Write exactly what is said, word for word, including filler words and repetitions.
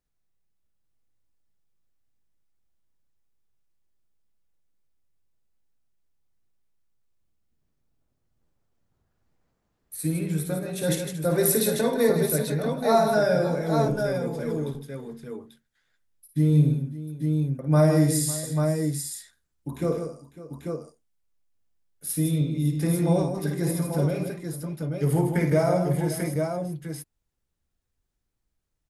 Sim, justamente. Acho Sim, que talvez justamente. seja até Acho o que mesmo talvez isso aqui, seja até o não? mesmo Ah, isso aqui, não, é, não? é Ah, não, outro, é outro, é é outro. outro, é outro, é outro. Sim, Sim, sim, mas, mas mas o que o que eu, eu, o que eu, o que eu, sim, e tem uma sim, outra e tem questão uma outra também. questão Eu também. vou Eu vou pegar pegar, um eu vou emprestado, pegar um